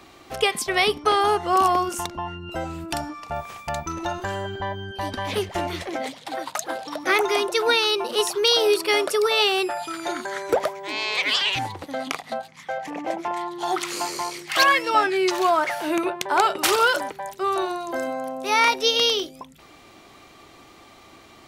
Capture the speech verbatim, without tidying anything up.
Gets to make bubbles. I'm going to win. It's me who's going to win. I'm the one who won. Who? Oh, oh. Daddy.